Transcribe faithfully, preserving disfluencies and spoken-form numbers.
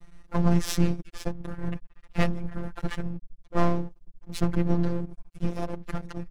Now I see, said Bird, handing her a cushion. Well, some people do, he added kindly.